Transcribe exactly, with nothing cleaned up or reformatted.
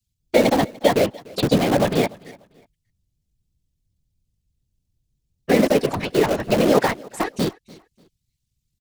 กินกินในวันนี้เลยไม่เคยกินของไหนที่เราแบบยังไม่มีโอกาสสักที